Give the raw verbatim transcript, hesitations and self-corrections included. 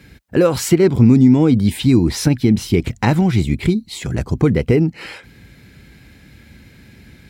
Alors, célèbre monument édifié au cinquième siècle avant Jésus-Christ sur l'acropole d'Athènes,